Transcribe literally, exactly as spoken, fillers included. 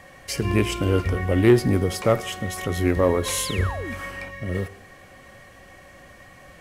Сердечная эта болезнь, недостаточность развивалась